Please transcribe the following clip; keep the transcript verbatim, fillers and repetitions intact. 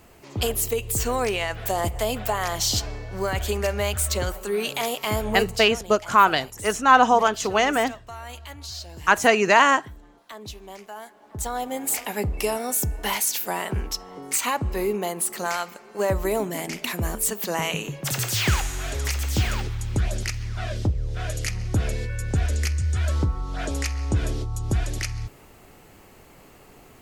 It's Victoria Birthday Bash. Working the mix till three a.m. And Facebook comments. It's not a whole bunch of women. I'll tell you that. And remember, diamonds are a girl's best friend. Taboo Men's Club, where real men come out to play.